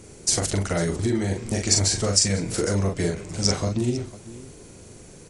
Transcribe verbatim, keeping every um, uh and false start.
w tym kraju. Wiemy, jakie są sytuacje w Europie Zachodniej.